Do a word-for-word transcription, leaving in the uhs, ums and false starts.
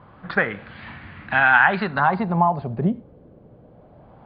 twee. Uh, hij, zit, hij zit normaal dus op drie.